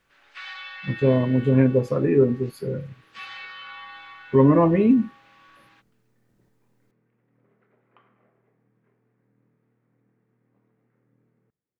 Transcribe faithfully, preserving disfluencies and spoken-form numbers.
Mucha, mucha gente ha salido, entonces, por lo menos a mí,